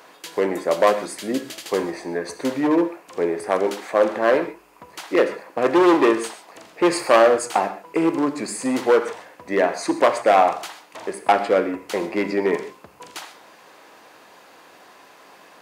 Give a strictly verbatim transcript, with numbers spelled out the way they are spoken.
when he's about to sleep, when he's in the studio, when he's having fun time. Yes, by doing this, his fans are able to see what their superstar is actually engaging in.